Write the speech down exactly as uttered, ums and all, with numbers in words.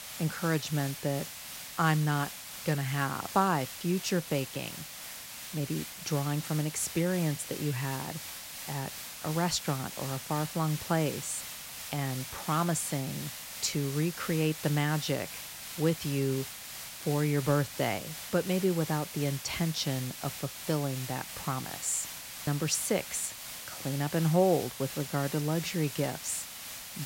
encouragement that I'm not going to have. Five, future faking. Maybe drawing from an experience that you had at a restaurant or a far-flung place and promising to recreate the magic with you for your birthday, but maybe without the intention of fulfilling that promise. Number six, clean up and hold with regard to luxury gifts.